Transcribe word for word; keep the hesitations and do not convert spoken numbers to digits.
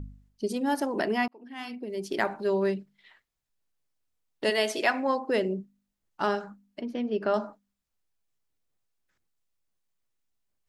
Trái tim hót trong một bạn Nga cũng hay, quyển này chị đọc rồi. Đợt này chị đang mua quyển, ờ em xem gì cơ.